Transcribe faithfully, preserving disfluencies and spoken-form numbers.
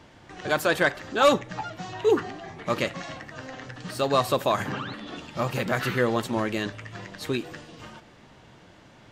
I got sidetracked. No! Whew. Okay. So well so far. Okay, back to hero once more again. Sweet.